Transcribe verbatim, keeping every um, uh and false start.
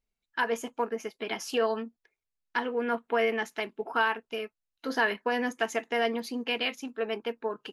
a veces por desesperación, algunos pueden hasta empujarte, tú sabes, pueden hasta hacerte daño sin querer simplemente porque